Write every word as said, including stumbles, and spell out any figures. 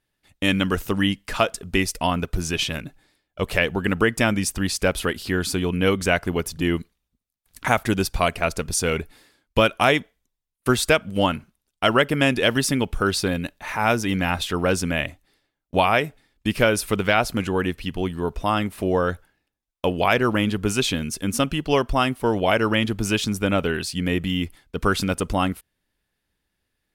And number three, cut based on the position. Okay, we're going to break down these three steps right here so you'll know exactly what to do after this podcast episode. But I, for step one, I recommend every single person has a master resume. Why? Because for the vast majority of people, you're applying for a wider range of positions. And some people are applying for a wider range of positions than others. You may be the person that's applying